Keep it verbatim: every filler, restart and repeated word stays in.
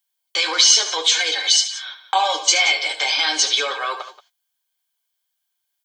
They were simple traitors, all dead at the hands of your robot.